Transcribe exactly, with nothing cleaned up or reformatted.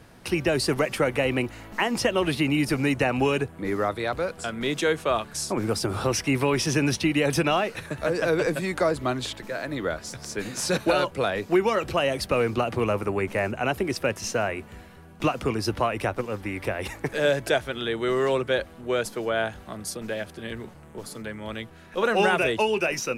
Dose of retro gaming and technology news with me, Dan Wood. Me, Ravi Abbott. And me, Joe Fox. Oh, we've got some husky voices in the studio tonight. uh, have you guys managed to get any rest since uh, well, Play? We were at Play Expo in Blackpool over the weekend, and I think it's fair to say Blackpool is the party capital of the U K. uh, definitely. We were all a bit worse for wear on Sunday afternoon or Sunday morning. Other than all Ravi. Day, all day Sunday.